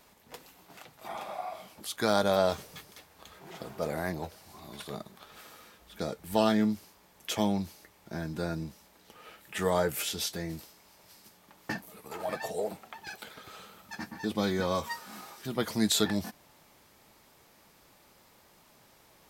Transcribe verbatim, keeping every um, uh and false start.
It's got uh, a better angle. How's that? It's got volume, tone, and then drive, sustain, whatever they want to call them. Here's my uh, here's my clean signal.